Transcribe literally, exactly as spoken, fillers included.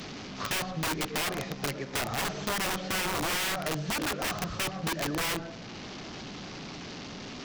خاص بالاطار، يحط لك اطار على الصورة نفسها، والزر الاخر خاص بالالوان